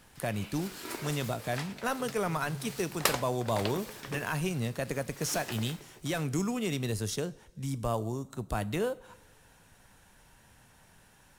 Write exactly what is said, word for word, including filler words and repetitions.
Kan itu menyebabkan lama-kelamaan kita pun terbawa-bawa dan akhirnya kata-kata kesat ini yang dulunya di media sosial dibawa kepada